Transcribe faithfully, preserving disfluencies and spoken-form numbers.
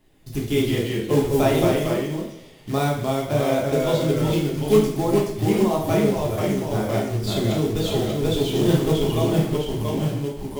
een keertje over Feyenoord. Maar, maar uh, het was een kort kort helemaal aan Feyenoord. Sowieso best wel best wel best wel best wel